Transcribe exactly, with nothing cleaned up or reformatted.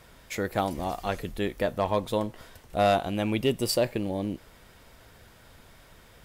account that I could do get the hogs on, uh, and then we did the second one.